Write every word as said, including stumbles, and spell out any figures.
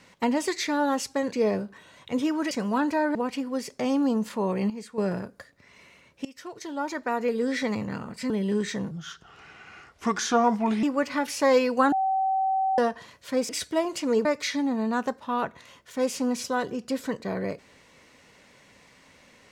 And as a child I spent Joe, and he would wonder what he was aiming for in his work. He talked a lot about illusion in art and illusions. For example, he would have, say, one face explained to me direction and another part facing a slightly different direction.